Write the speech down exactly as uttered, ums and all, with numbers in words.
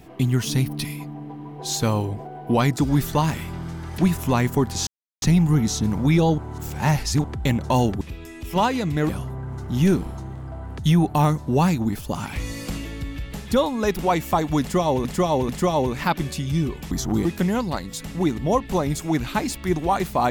in your safety. So, why do we fly? We fly for the same reason we all fast and always fly America. You, you are why we fly. Don't let Wi-Fi withdrawal, withdrawal, withdrawal happen to you. With American Airlines, with more planes with high-speed Wi-Fi